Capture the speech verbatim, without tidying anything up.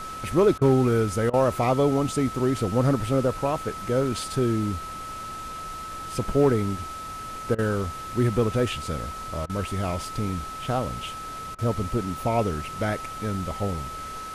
what's really cool is they are a five oh one c three, so one hundred percent of their profit goes to supporting their rehabilitation center, uh, Mercy House Teen Challenge, helping putting fathers back in the home.